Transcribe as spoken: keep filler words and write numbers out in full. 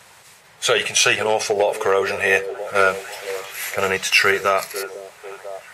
So you can see an awful lot of corrosion here. Um, kind of need to treat that.